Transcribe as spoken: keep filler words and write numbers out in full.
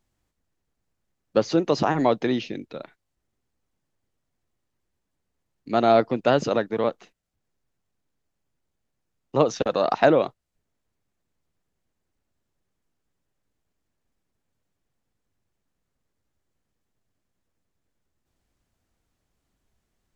بس انت صحيح ما قلتليش انت. ما انا كنت هسألك دلوقتي. الأقصر حلوة.